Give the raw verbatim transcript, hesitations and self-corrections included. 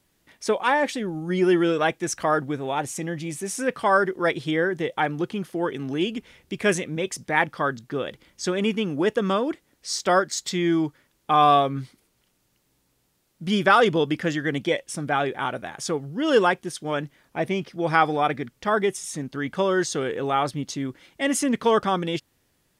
So I actually really, really like this card with a lot of synergies. This is a card right here that I'm looking for in League because it makes bad cards good. So anything with a mode starts to um, be valuable because you're going to get some value out of that. So really like this one. I think we'll have a lot of good targets. It's in three colors, so it allows me to, and it's in the color combination.